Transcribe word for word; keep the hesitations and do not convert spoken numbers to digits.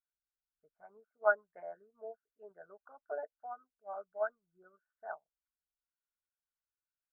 The Chinese yuan barely moved in the local platform while bond yields fell.